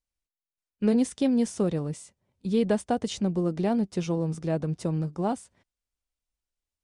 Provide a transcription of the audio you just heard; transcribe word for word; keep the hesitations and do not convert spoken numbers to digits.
Но ни с кем не ссорилась, ей достаточно было глянуть тяжелым взглядом темных глаз